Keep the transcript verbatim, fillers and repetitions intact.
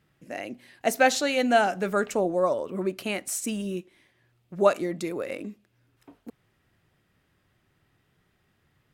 thing, especially in the, the virtual world where we can't see what you're doing.